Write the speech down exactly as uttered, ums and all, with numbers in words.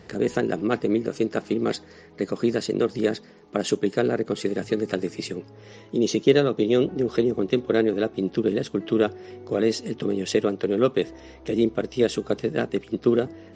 cabezan las más de mil doscientas firmas recogidas en dos días para suplicar la reconsideración de tal decisión. Y ni siquiera la opinión de un genio contemporáneo de la pintura y la escultura, cual es el tomellosero Antonio López, que allí impartía su cátedra de pintura